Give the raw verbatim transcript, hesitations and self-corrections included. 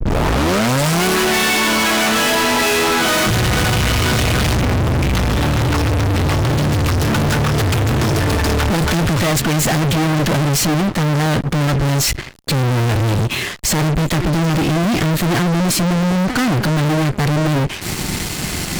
Guys, audio untuk hari Senin tanggal dua belas Januari. Saran berita pada hari ini, Anthony Albanese mengumumkan kembalinya parlemen